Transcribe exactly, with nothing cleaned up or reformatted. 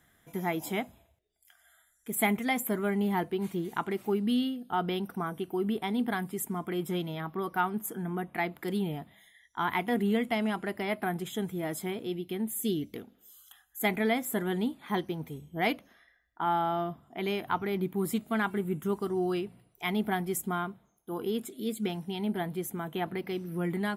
થાય છે કે સેન્ટ્રલાઇઝ સર્વરની હેલ્પિંગથી આપણે કોઈ બી બેંકમાં કે કોઈ બી એની બ્રાન્ચીસમાં આપણે જઈને આપણો અકાઉન્ટ્સ નંબર ટાઈપ કરીને એટ અ રિયલ ટાઈમે આપણે કયા ટ્રાન્ઝેક્શન થયા છે એ we can see it centralise સર્વરની હેલ્પિંગથી, right. એટલે આપણે ડિપોઝિટ પણ આપણે વિથડ્રો કરવું હોય એની બ્રાન્ચીસમાં તો એ જ એ જ બેંકની એની બ્રાન્ચીસમાં કે આપણે કંઈ વર્લ્ડના